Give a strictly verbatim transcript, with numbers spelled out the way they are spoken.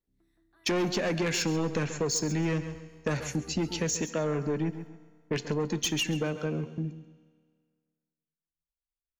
جایی که اگر شما در فاصله ده فوتی کسی قرار دارید ارتباط چشمی برقرار کنید.